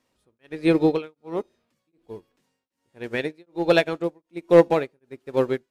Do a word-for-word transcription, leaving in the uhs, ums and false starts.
So manage your Google এর উপর click করুন। এখানে ম্যানেজ ইওর গুগল অ্যাকাউন্টের উপর ক্লিক করার পর এখানে দেখতে পারবেন